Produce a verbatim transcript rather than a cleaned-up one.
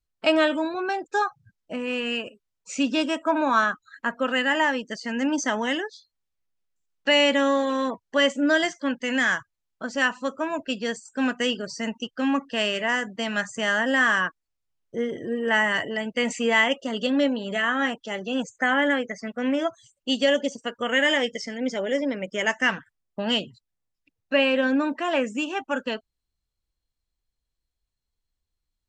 En algún momento eh, sí llegué como a, a correr a la habitación de mis abuelos, pero pues no les conté nada. O sea, fue como que yo, s- como te digo, sentí como que era demasiada la, la, la intensidad de que alguien me miraba, de que alguien estaba en la habitación conmigo, y yo lo que hice fue correr a la habitación de mis abuelos y me metí a la cama con ellos. Pero nunca les dije porque